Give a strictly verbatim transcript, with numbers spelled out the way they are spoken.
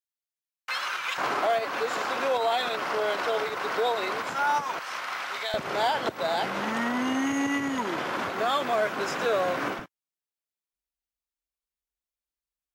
Alright, this is the new alignment for until we get the Billings. Oh. We got Matt in the back. Ooh. And now Martha still.